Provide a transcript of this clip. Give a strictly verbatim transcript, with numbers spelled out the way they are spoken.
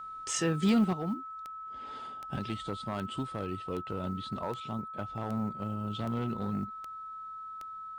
Wie und warum? Eigentlich, das war ein Zufall. Ich wollte ein bisschen Auslandserfahrung äh, sammeln und